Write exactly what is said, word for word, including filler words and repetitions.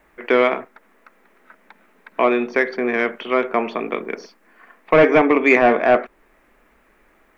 Hemiptera or insects in Hemiptera comes under this. For example, we have aphids.